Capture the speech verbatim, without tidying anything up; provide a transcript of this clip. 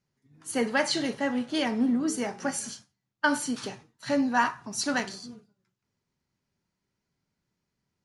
Cette voiture est fabriquée à Mulhouse et à Poissy, ainsi qu'à Trnava en Slovaquie.